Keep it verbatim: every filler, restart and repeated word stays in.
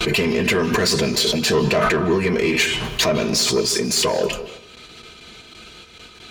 became interim president until Doctor William H. Clemens was installed.